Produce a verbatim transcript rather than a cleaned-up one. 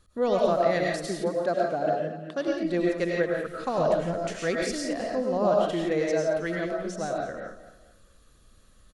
Marilla thought Anne was too worked up about it, and plenty to do with getting ready for college without traipsing to Echo Lodge two days out of three hundred Miss Lavendar.